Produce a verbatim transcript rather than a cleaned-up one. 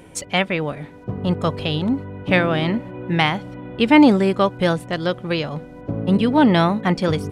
It's everywhere. In cocaine, heroin, meth, even illegal pills that look real. And you won't know until it's